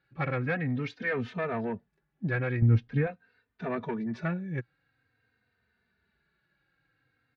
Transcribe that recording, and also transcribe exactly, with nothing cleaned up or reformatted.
Iparraldean industria auzoa dago, janari industria, tabakogintza eta